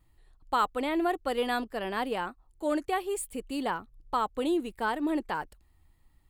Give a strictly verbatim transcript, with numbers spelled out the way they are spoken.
पापण्यांवर परिणाम करणाऱ्या कोणत्याही स्थितीला पापणी विकार म्हणतात.